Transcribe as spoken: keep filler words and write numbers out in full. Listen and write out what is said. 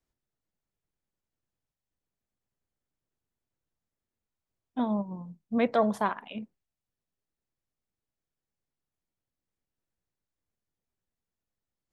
อ๋อไม่ตรงสาย